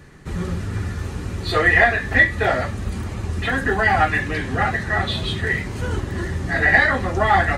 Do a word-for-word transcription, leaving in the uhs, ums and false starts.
So he had it picked up, turned around, and moved right across the street. And I had on the right,